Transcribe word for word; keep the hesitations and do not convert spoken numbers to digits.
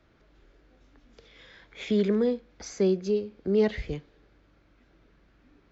фильмы с эдди мерфи